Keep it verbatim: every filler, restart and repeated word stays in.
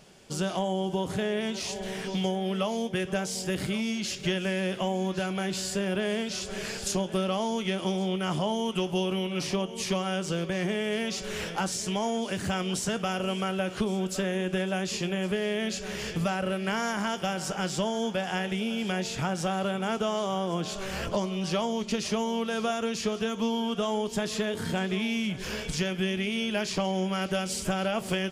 ز آب و خشت مولا به دست خیش گل آدمش سرشت، سغرای او نهاد و برون شد چو از بهشت. اسماء خمسه بر ملکوت دلش نوشت، ورنه حق از عذاب علیمش حذر نداشت. آنجا که شعله ور شده بود آتش خلیل، جبریلش آمد از طرف